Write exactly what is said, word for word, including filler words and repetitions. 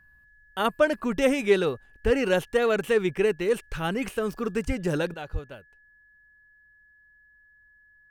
आपण कुठेही गेलो तरी रस्त्यावरचे विक्रेते स्थानिक संस्कृतीची झलक दाखवतात.